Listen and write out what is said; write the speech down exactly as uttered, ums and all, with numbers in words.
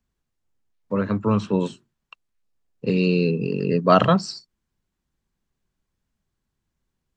por ejemplo, en sus eh, barras.